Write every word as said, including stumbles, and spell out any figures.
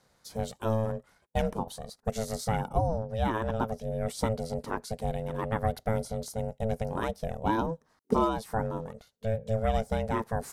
his own impulses, which is to say, oh, yeah, I'm in love with you, your scent is intoxicating, and I've never experienced anything, anything like you. Well, pause for a moment. Do, do you really think after